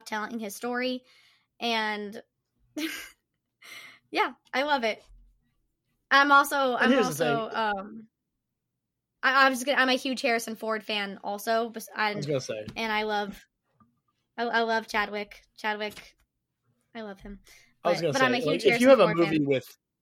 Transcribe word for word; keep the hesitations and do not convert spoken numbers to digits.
telling his story. And yeah, I love it. I'm also, I'm also, um, I, I was gonna, I'm a huge Harrison Ford fan also. But I, I was gonna say, and I love, I, I love Chadwick. Chadwick, I love him. But, I was gonna but say, I'm a huge like, if you have a movie fan. with